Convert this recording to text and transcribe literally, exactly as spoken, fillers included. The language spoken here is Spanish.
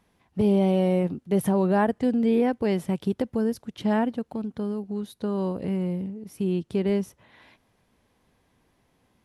de desahogarte un día, pues aquí te puedo escuchar yo con todo gusto. Eh, si quieres